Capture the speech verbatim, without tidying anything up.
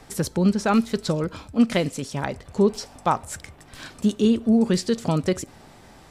ist das Bundesamt für Zoll- und Grenzsicherheit, kurz B A Z G. Die E U rüstet Frontex